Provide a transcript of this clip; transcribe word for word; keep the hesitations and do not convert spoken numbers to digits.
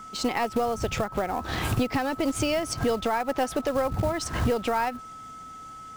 as well as a truck rental. You come up and see us, you'll drive with us with the road course, you'll drive